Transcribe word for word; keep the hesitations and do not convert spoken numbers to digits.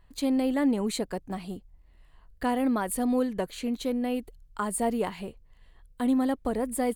चेन्नईला नेऊ शकत नाही, कारण माझं मूल दक्षिण चेन्नईत आजारी आहे आणि मला परत जायचं